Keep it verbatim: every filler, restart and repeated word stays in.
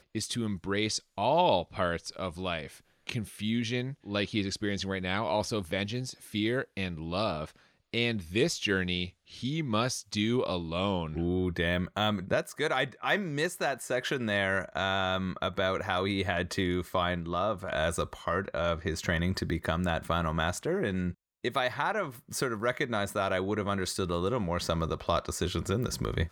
is to embrace all parts of life. Confusion, like he's experiencing right now, also vengeance, fear, and love. And this journey, he must do alone. Ooh, damn. Um, that's good. I, I missed that section there um, about how he had to find love as a part of his training to become that final master. And if I had have sort of recognized that, I would have understood a little more some of the plot decisions in this movie.